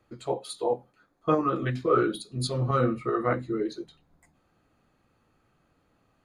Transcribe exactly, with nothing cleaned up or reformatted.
the top stop permanently closed and some homes were evacuated.